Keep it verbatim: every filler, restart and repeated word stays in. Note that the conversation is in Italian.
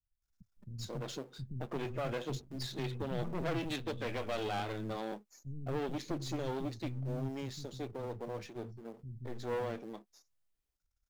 Adesso la curiosità, adesso escono vari in discoteca a ballare, no? Avevo visto il cinema, avevo visto i Goonies, non so se lo conosci, quel film, è giovane, ma